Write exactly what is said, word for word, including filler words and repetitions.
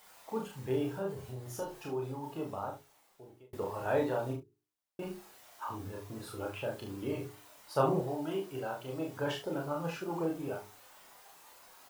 कुछ बेहद हिंसक चोरियों के बाद उनके दोहराए जाने के हमने अपनी सुरक्षा के लिए समूहों में इलाके में गश्त लगाना शुरू कर दिया।